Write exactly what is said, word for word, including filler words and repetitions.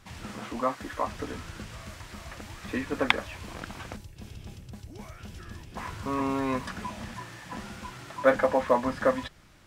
Usługa Fish Factory. Chcieliśmy tak grać. Hmm. Perka poszła błyskawicznie.